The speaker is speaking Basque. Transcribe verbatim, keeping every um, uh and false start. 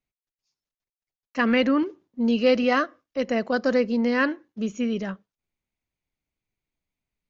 Kamerun, Nigeria eta Ekuatore Ginean bizi dira.